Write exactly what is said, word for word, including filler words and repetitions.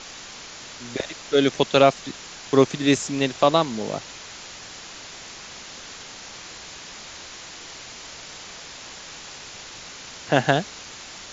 Garip böyle fotoğraf, profil resimleri falan mı var? Hı hı.